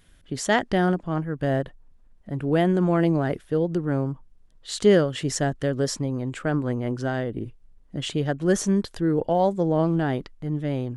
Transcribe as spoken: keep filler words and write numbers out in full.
She sat down upon her bed, and when the morning light filled the room, still she sat there listening in trembling anxiety, as she had listened through all the long night in vain.